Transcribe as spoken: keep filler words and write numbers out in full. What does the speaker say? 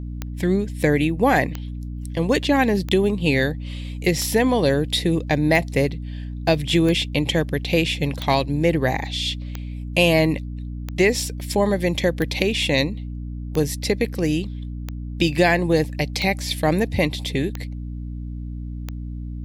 through thirty-one. And what John is doing here is similar to a method of Jewish interpretation called midrash. And this form of interpretation was typically begun with a text from the Pentateuch,